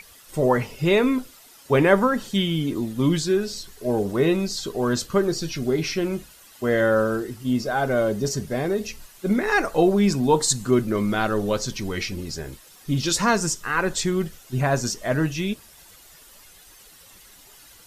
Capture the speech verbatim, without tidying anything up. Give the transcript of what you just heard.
for him, whenever he loses or wins or is put in a situation where he's at a disadvantage, the man always looks good no matter what situation he's in. He just has this attitude, he has this energy.